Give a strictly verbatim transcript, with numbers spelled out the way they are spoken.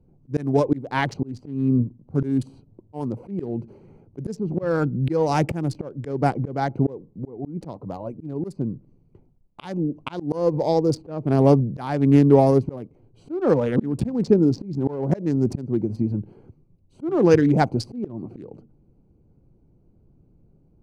than what we've actually seen produce on the field. But this is where, Gil, I kind of start go back go back to what, what we talk about. Like, you know, listen, I I love all this stuff, and I love diving into all this, but like sooner or later, I mean, we're ten weeks into the season, we're, we're heading into the tenth week of the season. Sooner or later, you have to see it on the field.